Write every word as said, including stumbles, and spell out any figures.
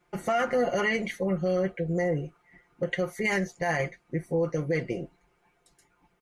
Her father arranged for her to marry, but her fiance died before the wedding.